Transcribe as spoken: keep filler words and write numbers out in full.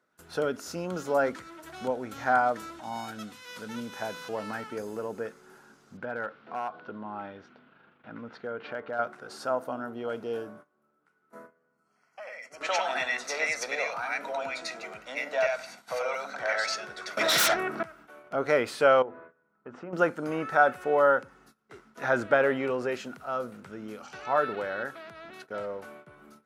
So it seems like what we have on the MiPad four might be a little bit better optimized. And let's go check out the cell phone review I did. Hey, it's Mitchell, and in today's video I'm going to do an in-depth photo comparison between... Okay, so it seems like the MiPad four has better utilization of the hardware. Let's go